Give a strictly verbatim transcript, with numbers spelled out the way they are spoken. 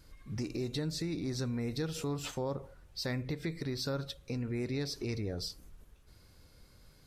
The agency is a major source for scientific research in various areas.